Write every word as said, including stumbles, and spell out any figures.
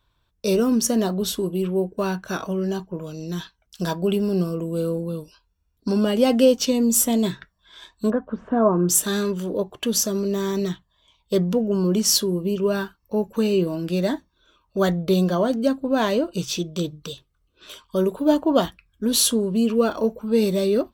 era omusana gusuubirwa okwaka olunaku lwonna nga gulimu n'oluwewowewo. Mu malya g'ekyemisana nga ku ssaawa musanvu okutuusa munaana ebbugumu lisuubirwa okweyongera wadde nga wajja kubaayo ekiddedde. Olukubakuba lusuubirwa okubeerayo